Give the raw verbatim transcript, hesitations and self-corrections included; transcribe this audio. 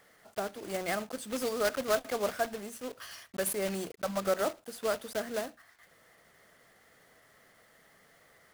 بتاعته يعني انا ما كنتش بسوق بقى، كنت بركب ورا حد بيسوق، بس يعني لما جربت سواقته سهله.